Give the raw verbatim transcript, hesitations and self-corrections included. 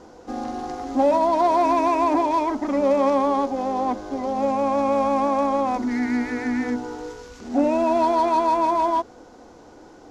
For bravo flavi, for